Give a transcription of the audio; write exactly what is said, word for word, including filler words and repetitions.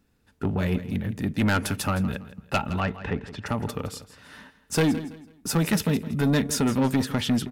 the way, you know, the, the amount of time that that light takes to travel to us. So, so I guess my, the next sort of obvious question is,